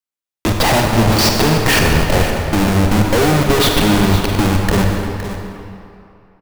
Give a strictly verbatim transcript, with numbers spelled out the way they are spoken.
It had the distinction of being the oldest used beacon.